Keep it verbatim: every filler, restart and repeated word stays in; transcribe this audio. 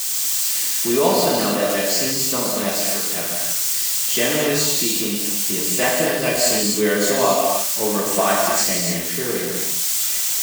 We also know that vaccines don't last forever. Generally speaking, the effect of vaccine wears off over a five to ten year period.